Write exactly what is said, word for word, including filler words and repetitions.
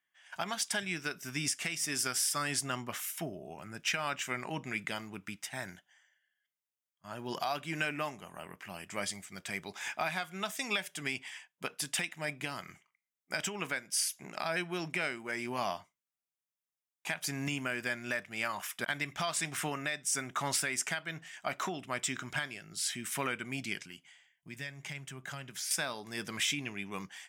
I must tell you that these cases are size number four, and the charge for an ordinary gun would be ten. I will argue no longer, I replied, rising from the table. I have nothing left to me but to take my gun. At all events, I will go where you are. Captain Nemo then led me aft, and in passing before Ned's and Conseil's cabin, I called my two companions, who followed immediately. We then came to a kind of cell near the machinery room,